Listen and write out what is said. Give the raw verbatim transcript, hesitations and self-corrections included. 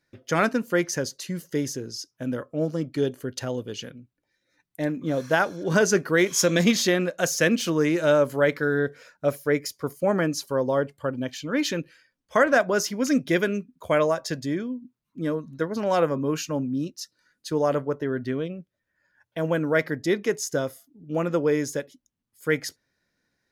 Jonathan Frakes has two faces and they're only good for television. And, you know, that was a great summation, essentially, of Riker, of Frakes' performance for a large part of Next Generation. Part of that was he wasn't given quite a lot to do. You know, there wasn't a lot of emotional meat to a lot of what they were doing. And when Riker did get stuff, one of the ways that Frakes